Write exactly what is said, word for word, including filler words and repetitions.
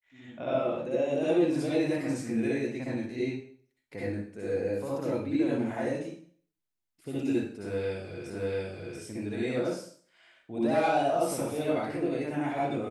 آه، ده ده بالنسبة لي ده كان إسكندرية دي كانت إيه، كانت آه، فترة كبيرة من حياتي فضلت آآ إسكندرية بس، وده أثّر فيّا بعد كده بقيت أنا حابب